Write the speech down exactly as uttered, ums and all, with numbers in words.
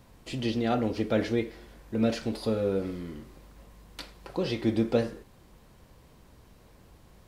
Chute générale, donc je vais pas le jouer. Le match contre... Euh... Pourquoi j'ai que deux passes?